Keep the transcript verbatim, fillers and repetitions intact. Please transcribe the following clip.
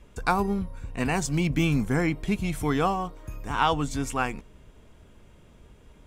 album, and that's me being very picky for y'all, that I was just like,